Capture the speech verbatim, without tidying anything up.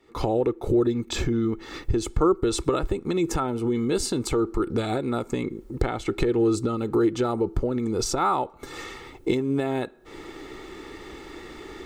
called according to his purpose. But I think many times we misinterpret that, and I think Pastor Cadle has done a great job of pointing this out, in that